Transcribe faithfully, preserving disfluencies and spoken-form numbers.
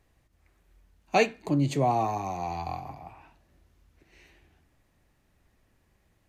はい、こんにちは。